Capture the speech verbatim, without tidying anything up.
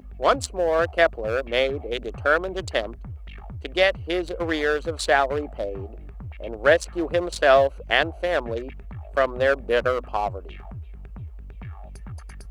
Once more, Kepler made a determined attempt to get his arrears of salary paid and rescue himself and family from their bitter poverty.